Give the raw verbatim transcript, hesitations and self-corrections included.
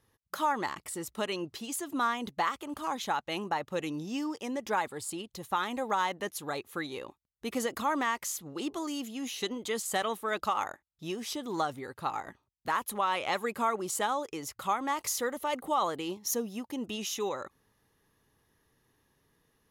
CarMax is putting peace of mind back in car shopping by putting you in the driver's seat to find a ride that's right for you. Because at CarMax, we believe you shouldn't just settle for a car. You should love your car. That's why every car we sell is CarMax certified quality, so you can be sure.